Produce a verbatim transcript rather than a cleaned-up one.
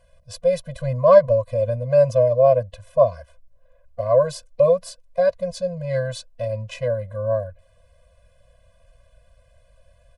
The space between my bulkhead and the men's I allotted to five: Bowers, Oates, Atkinson, Mears, and Cherry Garrard.